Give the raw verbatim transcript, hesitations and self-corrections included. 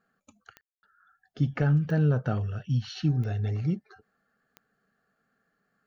Qui canta en la taula i xiula en el llit